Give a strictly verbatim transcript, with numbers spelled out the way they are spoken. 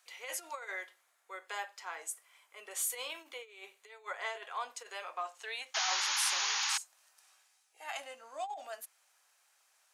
his word were baptized, and the same day there were added unto them about three thousand souls. Yeah, and in Romans